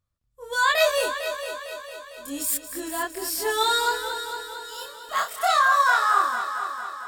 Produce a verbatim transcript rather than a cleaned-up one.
ディスクラクションインパクト。